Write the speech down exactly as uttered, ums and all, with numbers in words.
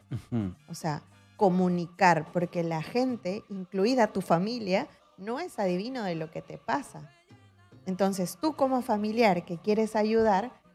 Ujú. O sea, comunicar, porque la gente, incluida tu familia, no es adivino de lo que te pasa. Entonces, tú como familiar que quieres ayudar,